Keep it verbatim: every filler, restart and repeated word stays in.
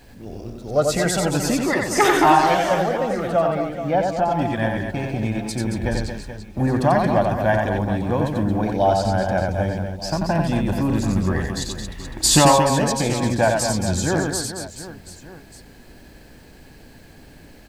Let's hear some of the secrets. Uh, and one thing you were telling me, yes, Tom, you can have your cake and eat it too, because we were talking about the fact that when you go through weight loss and that type of thing, sometimes you, the food isn't the greatest. So in this case, we've got some desserts.